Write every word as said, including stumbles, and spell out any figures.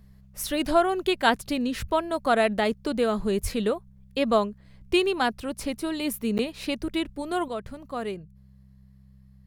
শ্রীধরনকে কাজটি নিষ্পন্ন করার দায়িত্ব দেওয়া হয়েছিল এবং তিনি মাত্র ছেচল্লিশ দিনে সেতুটির পুনর্গঠন করেন।